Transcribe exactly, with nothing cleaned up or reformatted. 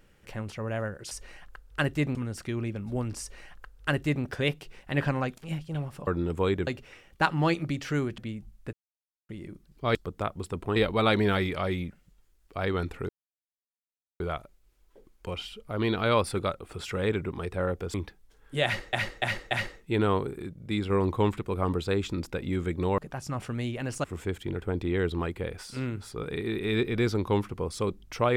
counsellor or whatever, and it didn't come in school even once, and it didn't click, and you're kind of like, yeah, you know what, fuck. Or avoid it. Like, that mightn't be true, it'd be the for you. I, but that was the point. Yeah, well, I mean, I, I, I went through that, but I mean, I also got frustrated with my therapist. Yeah. You know, these are uncomfortable conversations that you've ignored. That's not for me. And it's like for fifteen or twenty years in my case. Mm. So it, it, it is uncomfortable. So try